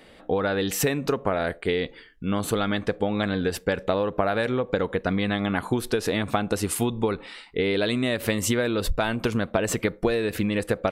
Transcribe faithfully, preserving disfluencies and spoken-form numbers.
hora del centro, para que no solamente pongan el despertador para verlo, pero que también hagan ajustes en Fantasy Football. Eh, la línea defensiva de los Panthers me parece que puede definir este partido.